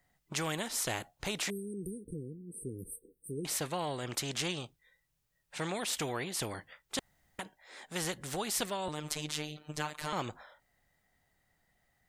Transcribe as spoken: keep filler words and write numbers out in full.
Join us at patreon dot com slash voice of all M T G. For more stories or just visit voice of all M T G dot com.